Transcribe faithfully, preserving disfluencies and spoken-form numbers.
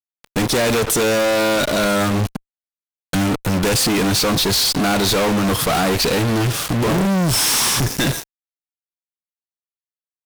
Denk jij dat uh, um, een Bessie en een Sanchez na de zomer nog voor Ajax één voetballen?